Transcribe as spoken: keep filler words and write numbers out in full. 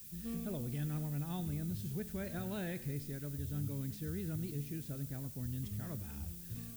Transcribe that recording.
Hello again, I'm Norman Alney, and this is Which Way L A, K C R W's ongoing series on the issues Southern Californians care about.